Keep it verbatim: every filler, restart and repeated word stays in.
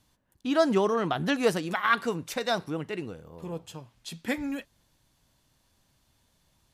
이런 여론을 만들기 위해서 이만큼 최대한 구형을 때린 거예요. 그렇죠. 집행유예